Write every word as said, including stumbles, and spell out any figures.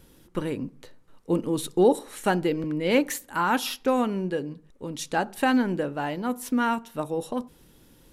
bringt und uns auch von dem nächst anstehenden und stattfindenden Weihnachtsmarkt verrochert.